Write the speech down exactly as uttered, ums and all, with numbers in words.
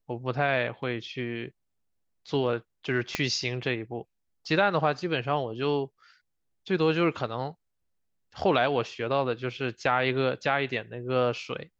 我不太会去做，就是去腥这一步。鸡蛋的话，基本上我就最多就是可能后来我学到的就是加一个加一点那个水，